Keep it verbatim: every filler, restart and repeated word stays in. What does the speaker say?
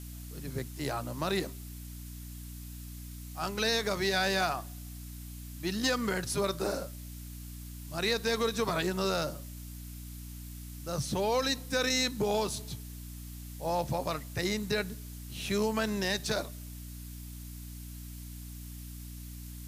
ഒരു വ്യക്തിയാണ് Mariyam. ആംഗ്ലേയ കവിയായ William Wordsworth മറിയത്തെക്കുറിച്ച് പറയുന്നത് the solitary boast of our tainted human nature.